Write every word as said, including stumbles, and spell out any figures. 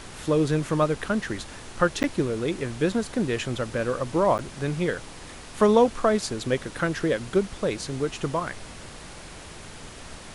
flows in from other countries, particularly if business conditions are better abroad than here. For low prices make a country a good place in which to buy.